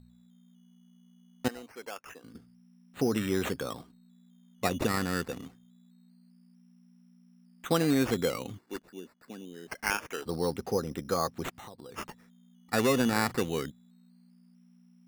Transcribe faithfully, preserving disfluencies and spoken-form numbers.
An Introduction. Forty Years Ago, by John Irving. Twenty years ago, which was twenty years after The World According to Garp was published, I wrote an afterword